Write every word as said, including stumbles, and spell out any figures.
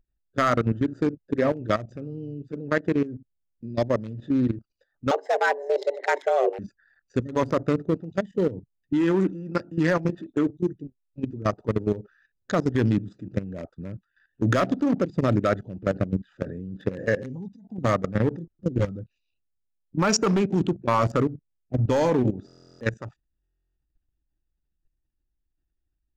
Cara, no dia que você criar um gato, você não, você não vai querer novamente. Não que você vai desistir de cachorro. Você vai gostar tanto quanto um cachorro. E eu e, na- e realmente eu curto muito gato quando eu vou em casa de amigos que tem gato, né? O gato tem uma personalidade completamente diferente, é, é outra parada, né? Outra pegada. Mas também curto pássaro, adoro essa